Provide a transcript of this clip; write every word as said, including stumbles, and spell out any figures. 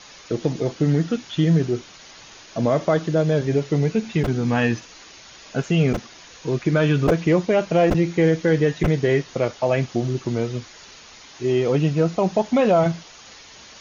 Eu, sou- eu fui muito tímido. A maior parte da minha vida eu fui muito tímido, mas, assim, o que me ajudou aqui eu fui atrás de querer perder a timidez pra falar em público mesmo. E hoje em dia eu sou um pouco melhor.